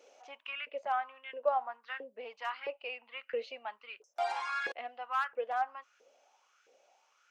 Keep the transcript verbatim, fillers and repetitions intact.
बातचीत के लिए किसान यूनियन को आमंत्रण भेजा है केंद्रीय कृषि मंत्री। अहमदाबाद प्रधानमंत्री